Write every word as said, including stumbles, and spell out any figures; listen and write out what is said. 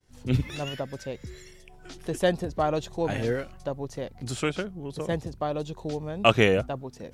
Another double tick. The sentence biological woman. I hear it. Double tick. Sorry, sorry. What's the up? Sentence biological woman. Okay. Yeah. Double tick.